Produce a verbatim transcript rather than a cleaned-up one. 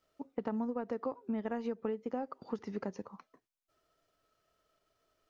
Eta modu bateko migrazio politikak justifikatzeko.